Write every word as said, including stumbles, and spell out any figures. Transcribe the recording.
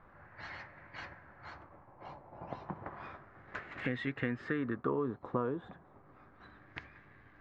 As you can see, the door is closed.